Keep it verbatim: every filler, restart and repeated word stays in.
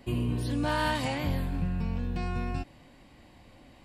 in my hand.